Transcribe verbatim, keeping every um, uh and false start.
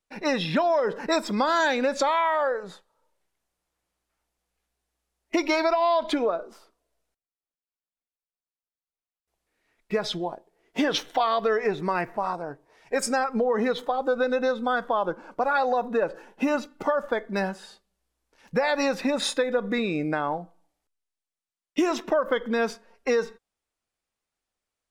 is yours. It's mine. It's ours. He gave it all to us. Guess what? His Father is my Father. It's not more His Father than it is my Father. But I love this. His perfectness, that is His state of being now. His perfectness is